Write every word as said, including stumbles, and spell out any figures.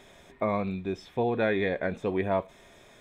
on this folder here, and so we have